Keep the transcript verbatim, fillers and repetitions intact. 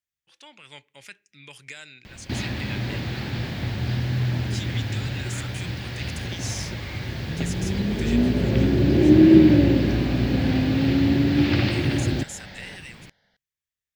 Pourtant, par exemple, en fait, Morgane, la sorcière, est la mère qui lui donne la ceinture protectrice qui est censée le protéger du coup. Et là, c'est un saber et en fait,